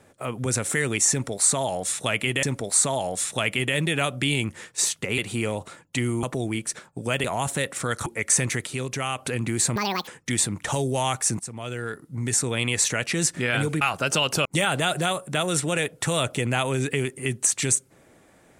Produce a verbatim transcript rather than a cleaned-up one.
uh, was a fairly simple solve. Like it simple solve. Like it ended up being stay at heel, do a couple of weeks, let it off it for a eccentric heel drop, and do some other, like, do some toe walks and some other miscellaneous stretches. Yeah. And you'll be, wow, that's all it took. Yeah, that that that was what it took, and that was it, it's just